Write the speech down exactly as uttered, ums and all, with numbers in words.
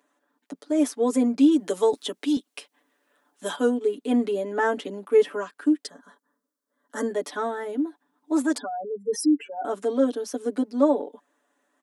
The place was indeed the Vulture Peak, the holy Indian mountain Gridhrakuta, and the time was the time of the Sutra of the Lotus of the Good Law.